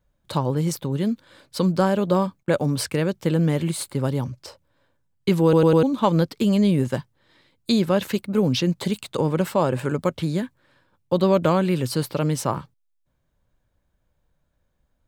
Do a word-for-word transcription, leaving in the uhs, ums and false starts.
Taler historien, som der og da ble omskrevet til en mer lystig variant. I vår åren havnet ingen i Juve. Ivar fikk broren sin trygt over det farefulle partiet, og det var da lillesøstera mi sa: